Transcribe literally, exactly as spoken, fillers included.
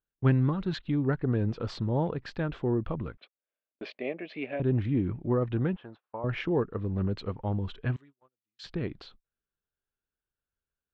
When Montesquieu recommends a small extent for republics, the standards he had in view were of dimensions far short of the limits of almost every one of these states.